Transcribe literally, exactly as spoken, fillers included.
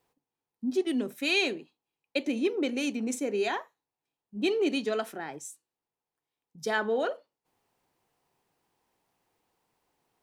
jiɗi no feewi ete yimɓe leydi Nigeria ginniri jollof rice. Jaabowol